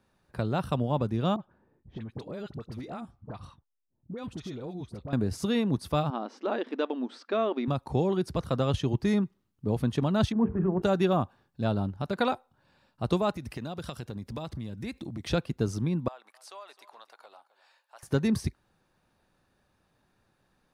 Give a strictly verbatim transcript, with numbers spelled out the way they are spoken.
קלה חמורה בדירה שמתוארת בתביעה כך. ביום שלישי לאוגוסט אלפיים ועשרים הוצפה האסלה היחידה במושכר ועימה כל רצפת חדר השירותים באופן שמנע שימוש בשירותי הדירה. להלן התקלה. התובעת עדכנה בכך את הנתבעת מיידית וביקשה כי תזמין בעל מקצוע לתיקון התקלה. הצדדים סיכמו